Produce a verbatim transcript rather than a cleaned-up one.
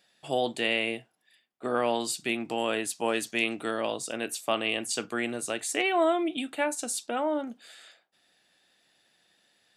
whole day, girls being boys, boys being girls, and it's funny. And Sabrina's like, Salem, you cast a spell on